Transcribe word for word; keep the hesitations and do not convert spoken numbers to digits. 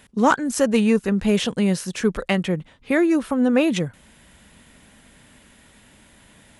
Lawton, said the youth impatiently as the trooper entered. Hear you from the major.